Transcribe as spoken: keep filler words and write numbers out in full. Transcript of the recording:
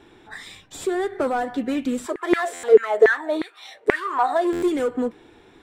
शरद पवार की बेटी सुप्रिया मैदान में है, वहीं महायुति ने उप